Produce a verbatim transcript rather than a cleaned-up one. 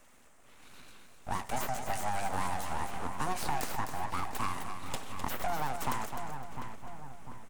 Well, this is the really large one. Let me show you something about town. Let's do a little town.